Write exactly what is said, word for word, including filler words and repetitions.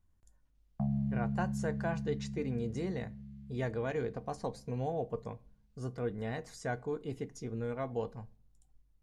Ротация каждые четыре недели, я говорю это по собственному опыту, затрудняет всякую эффективную работу.